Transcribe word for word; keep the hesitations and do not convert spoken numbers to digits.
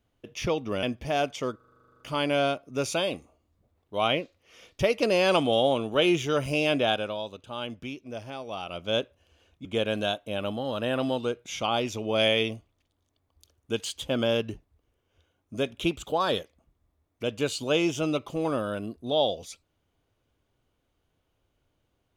children and pets are kind of the same, right? Take an animal and raise your hand at it all the time, beating the hell out of it. You get in that animal, an animal that shies away, that's timid, that keeps quiet, that just lays in the corner and lolls.